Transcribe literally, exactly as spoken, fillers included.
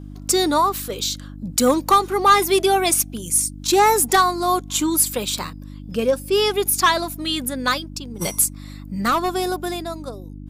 Turn off fish. Don't compromise with your recipes. Just download Choose Fresh app. Get your favorite style of meals in ninety minutes. Now available in Ungle.